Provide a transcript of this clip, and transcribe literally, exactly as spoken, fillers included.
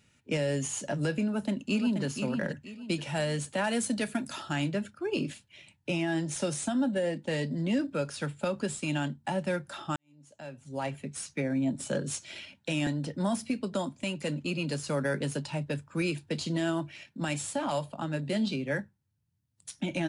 is living with an eating with an disorder, eating, eating because disorder. That is a different kind of grief. And so some of the, the new books are focusing on other kinds of life experiences. And most people don't think an eating disorder is a type of grief. But, you know, myself, I'm a binge eater. And